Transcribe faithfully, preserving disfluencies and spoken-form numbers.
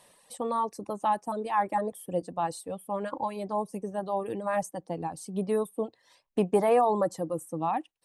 on altıda zaten bir ergenlik süreci başlıyor. Sonra on yedi on sekize doğru üniversite telaşı. Gidiyorsun, bir birey olma çabası var.